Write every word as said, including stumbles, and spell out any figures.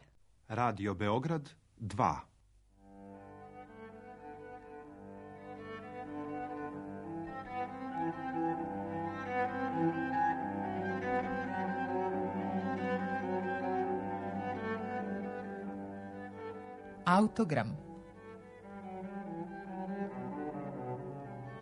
Radio Beograd dva. Autogram.